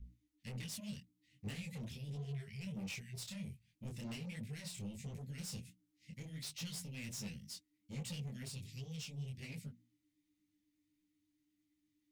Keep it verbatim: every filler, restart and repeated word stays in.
And guess what? Now you can call them on your auto insurance too, with the Name Your Price tool from Progressive. It works just the way it sounds. You tell Progressive how much you want to pay for